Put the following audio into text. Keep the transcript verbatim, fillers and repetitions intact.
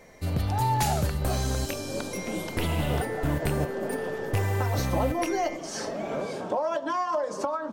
That was fun, wasn't it? All right, now it's time